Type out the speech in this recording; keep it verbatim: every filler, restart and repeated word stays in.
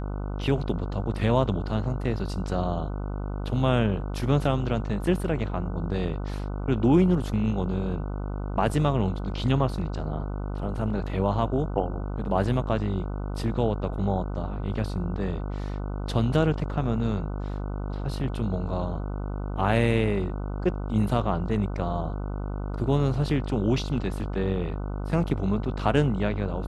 기억도 못하고 대화도 못하는 상태에서 진짜 정말 주변 사람들한테는 쓸쓸하게 가는 건데, 그리고 노인으로 죽는 거는 마지막을 어느 정도 기념할 수는 있잖아. 다른 사람들과 대화하고 어, 그래도 마지막까지 즐거웠다 고마웠다 얘기할 수 있는데, 전자를 택하면은 사실 좀 뭔가 아예 끝 인사가 안 되니까, 그거는 사실 좀 오십쯤 됐을 때 생각해 보면 또 다른 이야기가 나올